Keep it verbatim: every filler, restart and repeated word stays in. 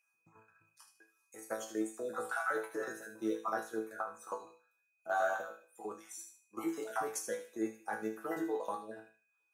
especially for the directors and the advisory council, uh, for this really unexpected and incredible honor